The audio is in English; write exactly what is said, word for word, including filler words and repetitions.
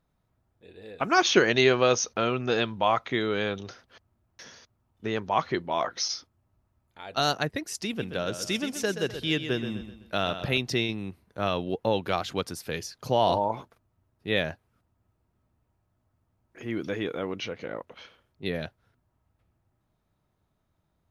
It is. I'm not sure any of us own the M'Baku and the M'Baku box. I, uh, I think Steven, Steven does. does. Steven, Steven said, said that, that he had been, been uh, painting. Uh, oh gosh, what's his face? Claw. Claw. Yeah. He would. He, that would check out. Yeah.